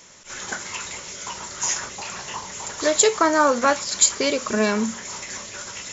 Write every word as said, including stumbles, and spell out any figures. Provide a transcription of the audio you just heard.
включи канал двадцать четыре крым